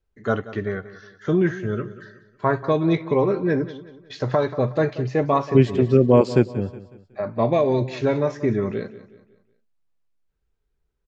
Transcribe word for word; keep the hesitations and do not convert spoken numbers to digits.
garip geliyor. Şunu düşünüyorum. Fight Club'ın ilk kuralı nedir? İşte Fight Club'tan kimseye Hiç bahsetmeyeceksin. kimseye bahsetme. Ya baba o kişiler nasıl geliyor oraya?